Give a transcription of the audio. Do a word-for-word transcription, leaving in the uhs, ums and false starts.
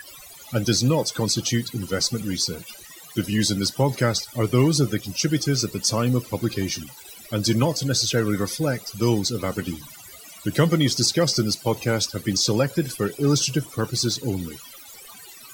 and does not constitute investment research. The views in this podcast are those of the contributors at the time of publication and do not necessarily reflect those of Aberdeen. The companies discussed in this podcast have been selected for illustrative purposes only.